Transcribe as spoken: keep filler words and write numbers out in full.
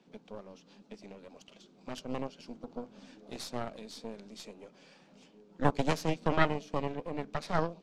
respecto a los vecinos de Móstoles. Más o menos es un poco ese es el diseño. Lo que ya se hizo mal en, su, en, el, en el pasado